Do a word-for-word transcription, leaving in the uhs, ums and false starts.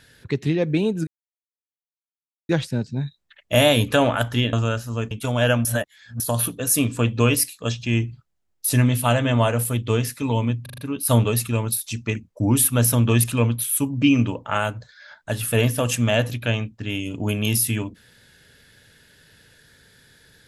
Porque trilha é bem desgastante, né? É, então, a trilha das oitenta e um era só, su- assim, foi dois, qui- acho que, se não me falha a memória, foi dois quilômetros, são dois quilômetros de percurso, mas são dois quilômetros subindo. A, a diferença altimétrica entre o início e o